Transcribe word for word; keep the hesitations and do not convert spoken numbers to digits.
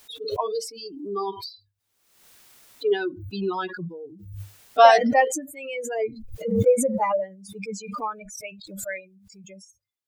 should obviously not, you know, be likable. But yeah, that's the thing is, like, there's a balance, because you can't expect your friend to just